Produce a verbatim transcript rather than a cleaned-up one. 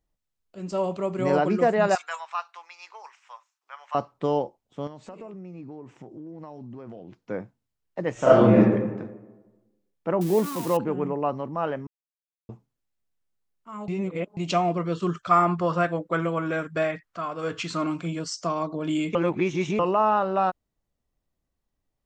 Pensavo proprio a Nella quello vita reale fisico. abbiamo fatto minigolf. Abbiamo fatto. Sono stato al Sì. minigolf una o due volte ed è stato divertente. Però golf Ah, ok. proprio quello là normale. Ah, quindi diciamo proprio sul campo, sai, con quello con l'erbetta, dove ci sono anche gli ostacoli. Quello qui ci là, là